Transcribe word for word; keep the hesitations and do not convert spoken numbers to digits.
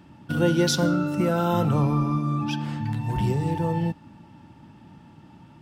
Reyes ancianos que murieron